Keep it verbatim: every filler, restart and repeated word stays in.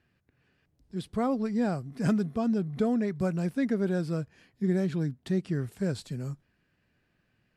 There's probably, yeah, on the, on the donate button, I think of it as a, you could actually take your fist, you know.